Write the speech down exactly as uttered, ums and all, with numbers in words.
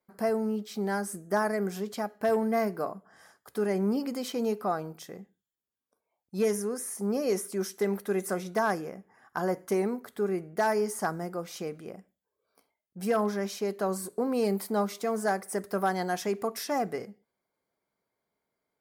pełnić nas darem życia pełnego, które nigdy się nie kończy. Jezus nie jest już tym, który coś daje, ale tym, który daje samego siebie. Wiąże się to z umiejętnością zaakceptowania naszej potrzeby.